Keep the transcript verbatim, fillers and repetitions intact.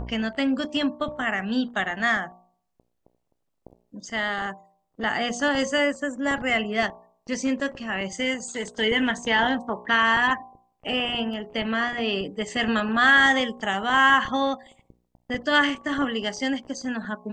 que no tengo tiempo para mí, para nada. O sea, la, eso, esa, esa es la realidad. Yo siento que a veces estoy demasiado enfocada en el tema de, de ser mamá, del trabajo, de todas estas obligaciones que se nos acumulan